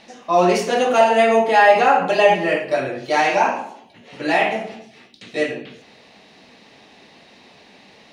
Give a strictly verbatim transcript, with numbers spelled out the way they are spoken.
और इसका जो कलर है वो क्या आएगा, ब्लड रेड कलर। क्या आएगा, ब्लड फिर